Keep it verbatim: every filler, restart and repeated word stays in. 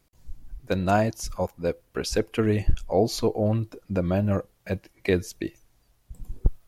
The Knights of the Preceptory also owned the manor at Gadsby.